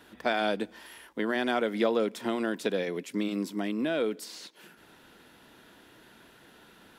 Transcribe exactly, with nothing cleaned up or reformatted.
Pad. We ran out of yellow toner today, which means my notes